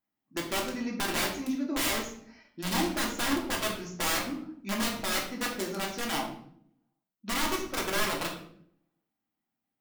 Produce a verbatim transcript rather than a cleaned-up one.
Decreto de liberdades individuais, limitação do poder do Estado e uma forte defesa nacional. Durante esse programa,